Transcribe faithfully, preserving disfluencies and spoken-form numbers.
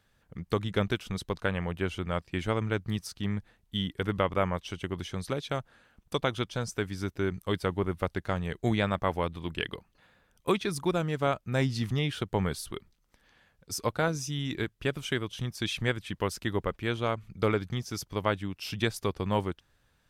To gigantyczne spotkanie młodzieży nad Jeziorem Lednickim i Ryba Brama trzeciego tysiąclecia to także częste wizyty Ojca Góry w Watykanie u Jana Pawła drugiego. Ojciec Góra miewa najdziwniejsze pomysły. Z okazji pierwszej rocznicy śmierci polskiego papieża do Lednicy sprowadził trzydziestotonowy,